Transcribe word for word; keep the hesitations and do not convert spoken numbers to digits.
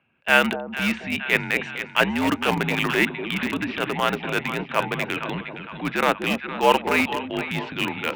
And B C N X അഞ്ഞൂറ് കമ്പനികളുടെ ഇരുപത് ശതമാനത്തിലധികം കമ്പനികൾക്കും ഗുജറാത്തിൽ കോർപ്പറേറ്റ് ഓഫീസുകളുണ്ട്.